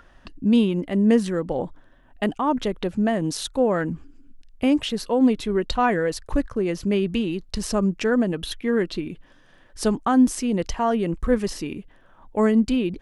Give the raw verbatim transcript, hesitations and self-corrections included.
mean and miserable, an object of men's scorn, anxious only to retire as quickly as may be to some German obscurity, some unseen Italian privacy, or indeed